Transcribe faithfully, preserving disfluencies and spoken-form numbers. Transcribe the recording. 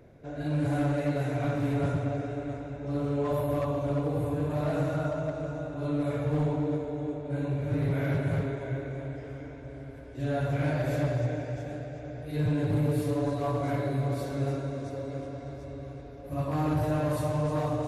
إنها ليلة عجيبة والموفق من وفق لها والمحبوب من حرم عنها. جاءت عائشة إلى النبي صلى الله عليه وسلم فقالت: يا رسول الله،